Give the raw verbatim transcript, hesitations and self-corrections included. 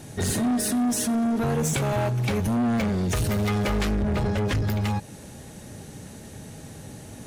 सुन सुन सुन बरसात की धुन सुन।